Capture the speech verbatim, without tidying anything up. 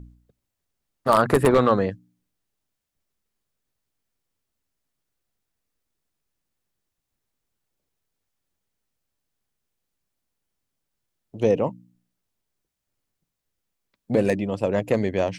No, anche secondo me. Vero? Bella i dinosauri, anche a me piace.